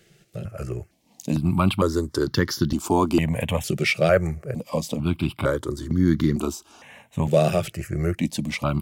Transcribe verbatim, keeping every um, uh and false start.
Also manchmal sind äh, Texte, die vorgeben, etwas zu beschreiben aus der Wirklichkeit und sich Mühe geben, das so wahrhaftig wie möglich zu beschreiben.